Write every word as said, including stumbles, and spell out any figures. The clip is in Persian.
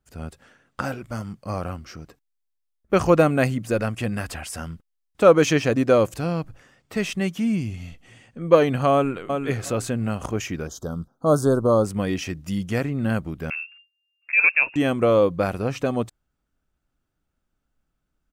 افتاد. قلبم آرام شد. به خودم نهیب زدم که نترسم. تابش شدید آفتاب، تشنگی. با این حال احساس ناخوشی داشتم. حاضر به آزمایش دیگری نبودم. دیم را برداشتم و